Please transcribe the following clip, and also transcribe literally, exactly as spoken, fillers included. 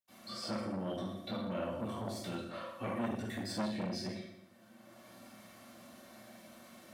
Saffron Dunwell and Hosted are in the constituency.